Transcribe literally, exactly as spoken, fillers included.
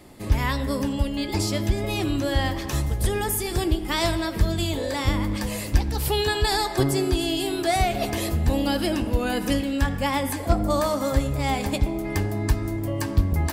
yangu munilishe vilimba kutulo siku nikayo na vulila yakafuna na kutinimbe munga vimbu wa vili magazi oh oh yeah